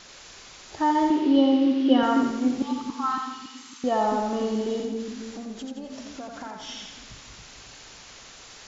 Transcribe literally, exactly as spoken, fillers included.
Thanh Yên Hyam, Vivek Wanisya, Meilin, and Judith Prakash.